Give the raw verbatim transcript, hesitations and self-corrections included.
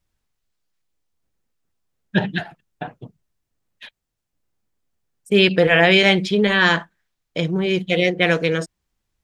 Sí, pero la vida en China es muy diferente a lo que nos